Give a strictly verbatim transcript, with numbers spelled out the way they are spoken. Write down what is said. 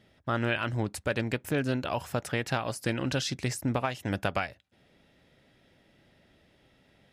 Manuel Anhut: Bei dem Gipfel sind auch Vertreter aus den unterschiedlichsten Bereichen mit dabei.